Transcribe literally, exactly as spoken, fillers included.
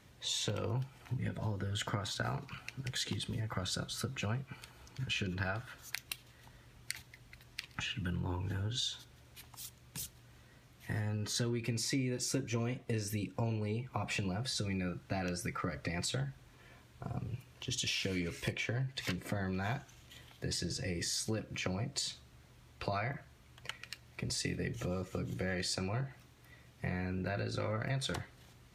So we have all of those crossed out. Excuse me, I crossed out slip joint. I shouldn't have. Should have been long nose. And so we can see that slip joint is the only option left, so we know that that is the correct answer. Um, just to show you a picture to confirm that, this is a slip joint plier. You can see they both look very similar, and that is our answer.